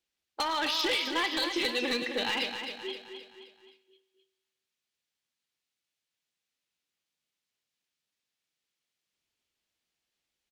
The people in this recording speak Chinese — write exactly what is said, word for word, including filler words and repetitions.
哦，是拉长卷真的很可爱。